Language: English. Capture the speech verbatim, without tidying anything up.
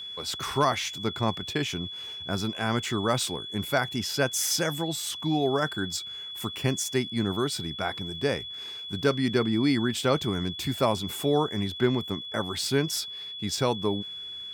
crushed the competition as an amateur wrestler. In fact, he set several school records for Kent State University back in the day. The W W E reached out to him in two thousand four, and he's been with them ever since. He's held the